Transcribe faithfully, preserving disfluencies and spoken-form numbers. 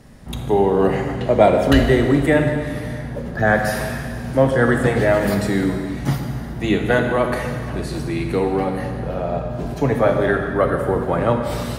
for about a three-day weekend. Packed most everything down into the event ruck. This is the Go Ruck uh, twenty-five liter Rucker four point oh.